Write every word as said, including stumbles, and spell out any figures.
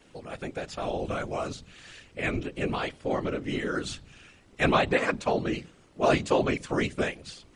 I think that's how old I was, and in my formative years. And my dad told me, well, he told me three things.